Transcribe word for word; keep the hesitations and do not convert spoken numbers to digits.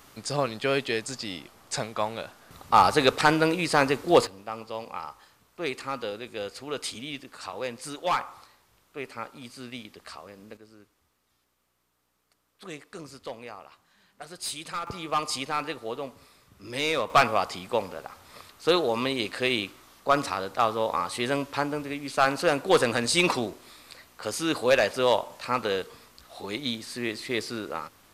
你之后你就会觉得自己成功了。啊，这个攀登玉山这个过程当中啊，对他的那个除了体力的考验之外，对他意志力的考验，那个是最更是重要啦。但是其他地方其他这个活动没有办法提供的啦，所以我们也可以观察得到说啊，学生攀登这个玉山，虽然过程很辛苦，可是回来之后他的回忆是却是啊